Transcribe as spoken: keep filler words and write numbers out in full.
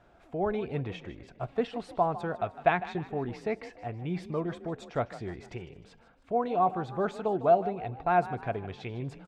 Forney Industries, official sponsor of Faction forty-six and Nice Motorsports Truck Series teams. Forney offers versatile welding and plasma cutting machines